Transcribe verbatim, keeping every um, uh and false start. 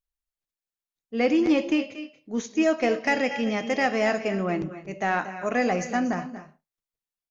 Lerinetik guztiok elkarrekin atera behar genuen, eta horrela izan da.